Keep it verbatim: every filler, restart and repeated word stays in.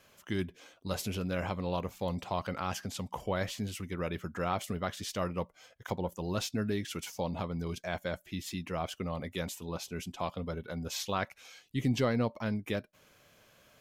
good listeners in there having a lot of fun talking, asking some questions as we get ready for drafts. And we've actually started up a couple of the listener leagues, so it's fun having those F F P C drafts going on against the listeners and talking about it in the Slack. You can join up and get